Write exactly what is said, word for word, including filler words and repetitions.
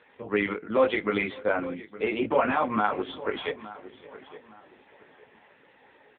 Re Logic released, um, he brought an album out which was pretty shit.